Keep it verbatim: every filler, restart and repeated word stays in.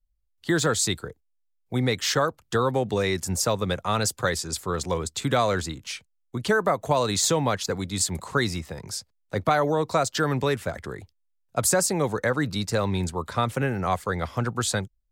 Here's our secret. We make sharp, durable blades and sell them at honest prices for as low as two dollars each. We care about quality so much that we do some crazy things, like buy a world-class German blade factory. Obsessing over every detail means we're confident in offering one hundred percent